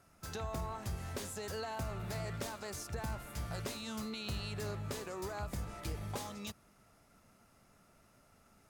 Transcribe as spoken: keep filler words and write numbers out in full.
Door, is it love and dovey stuff, or do you need a bit of rough? Get on your